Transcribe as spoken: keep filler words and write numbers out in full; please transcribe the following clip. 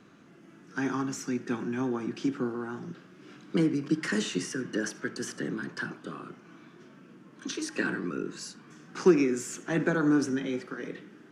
I honestly don't know why you keep her around. Maybe because she's so desperate to stay my top dog. And she's got her moves. Please, I had better moves in the eighth grade.